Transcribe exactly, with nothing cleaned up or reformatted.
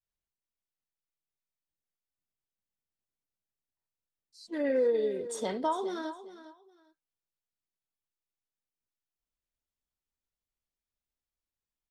是钱包吗？